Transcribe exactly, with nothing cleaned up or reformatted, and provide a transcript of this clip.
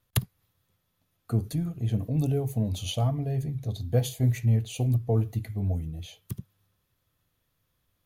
Cultuur is een onderdeel van onze samenleving dat het best functioneert zonder politieke bemoeienis.